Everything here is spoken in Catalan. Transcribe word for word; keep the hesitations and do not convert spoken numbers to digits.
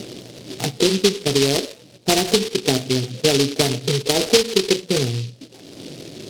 El temps inferior serà computable realitzant un càlcul proporcional.